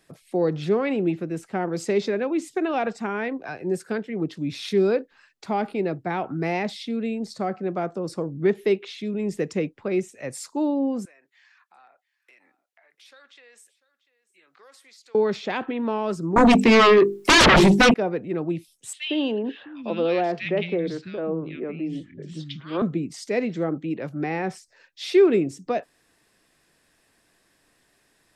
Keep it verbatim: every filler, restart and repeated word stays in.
for joining me for this conversation. I know we spend a lot of time uh, in this country, which we should, talking about mass shootings, talking about those horrific shootings that take place at schools and uh, in uh, churches, you know, grocery stores, shopping malls, movie theaters. If you think of it, you know, we've seen over the last decade or so, you know, these this drumbeat, steady drumbeat of mass shootings. But